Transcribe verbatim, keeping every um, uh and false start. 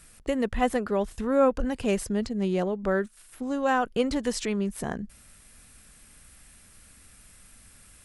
Then the peasant girl threw open the casement, and the yellow bird flew out into the streaming sun.